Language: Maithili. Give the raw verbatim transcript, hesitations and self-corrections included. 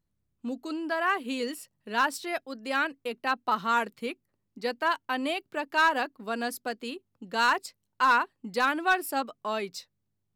मुकुन्दरा हिल्स राष्ट्रीय उद्यान एकटा पहाड़ थिक जतय अनेक प्रकारक वनस्पति, गाछ आ जानवर सब अछि।